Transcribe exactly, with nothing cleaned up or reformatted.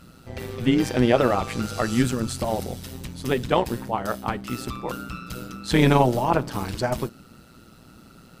These and the other options are user installable, so they don't require I T support. So you know, a lot of times applications